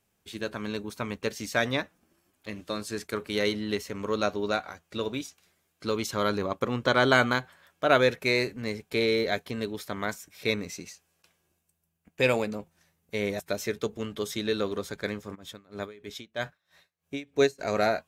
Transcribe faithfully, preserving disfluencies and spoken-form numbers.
Yoshida también le gusta meter cizaña. Entonces creo que ya ahí le sembró la duda a Clovis. Clovis ahora le va a preguntar a Lana para ver qué, qué, a quién le gusta más Génesis. Pero bueno, eh, hasta cierto punto sí le logró sacar información a la bebecita. Y pues ahora